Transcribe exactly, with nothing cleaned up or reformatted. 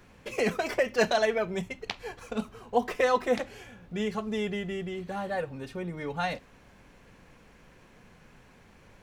ไม่เคยเจออะไรแบบนี้โอเคโอเคดีครับดีดีดีดีได้ได้เดี๋ยวผมจะช่วยรีวิวให้